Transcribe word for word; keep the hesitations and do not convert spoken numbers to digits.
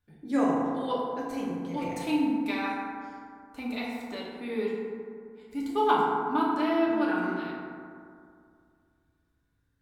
Ja, och, jag tänker och det. Och tänka, tänka efter hur... Vet du vad? Madde, våran